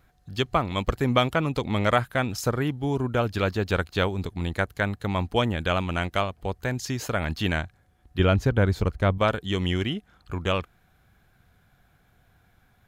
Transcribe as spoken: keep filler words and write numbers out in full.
Jepang mempertimbangkan untuk mengerahkan seribu rudal jelajah jarak jauh untuk meningkatkan kemampuannya dalam menangkal potensi serangan Cina. Dilansir dari surat kabar Yomiuri, rudal